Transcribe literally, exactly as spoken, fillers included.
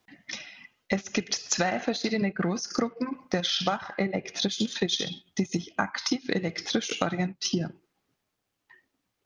Es gibt zwei verschiedene Großgruppen der schwach elektrischen Fische, die sich aktiv elektrisch orientieren.